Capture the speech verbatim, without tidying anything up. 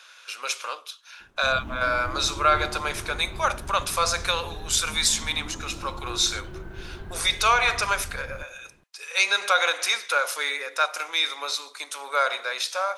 Mas pronto. Uh, uh, mas o Braga também ficando em quarto, pronto, faz aquele, os serviços mínimos que eles procuram sempre. O Vitória também fica, uh, ainda não está garantido, está, foi, está tremido, mas o quinto lugar ainda aí está.